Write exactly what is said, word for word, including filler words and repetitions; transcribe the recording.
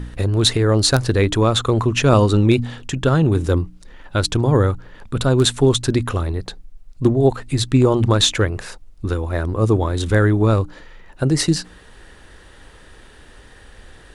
Em was here on Saturday to ask Uncle Charles and me to dine with them, as tomorrow, but I was forced to decline it. The walk is beyond my strength, though I am otherwise very well, and this is